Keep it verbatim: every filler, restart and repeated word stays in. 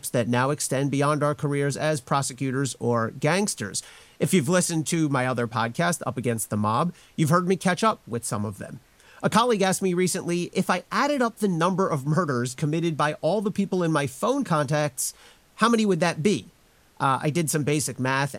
that now extend beyond our careers as prosecutors or gangsters. If you've listened to my other podcast, Up Against the Mob, you've heard me catch up with some of them. A colleague asked me recently if I added up the number of murders committed by all the people in my phone contacts, how many would that be? Uh, I did some basic math,